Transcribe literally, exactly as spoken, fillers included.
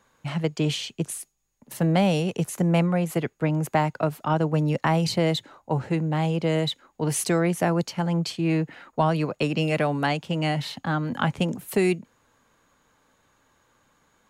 have a dish, it's for me, it's the memories that it brings back of either when you ate it or who made it or the stories they were telling to you while you were eating it or making it. Um, I think food